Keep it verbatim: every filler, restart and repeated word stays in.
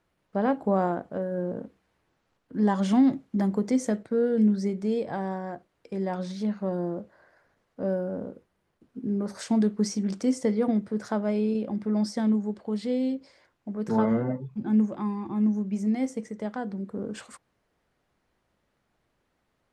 Voilà quoi. Euh, l'argent, d'un côté, ça peut nous aider à élargir euh, euh, notre champ de possibilités, c'est-à-dire on peut travailler, on peut lancer un nouveau projet, on peut travailler Ouais, un nouveau, un, un nouveau business, et cetera. Donc, euh, je trouve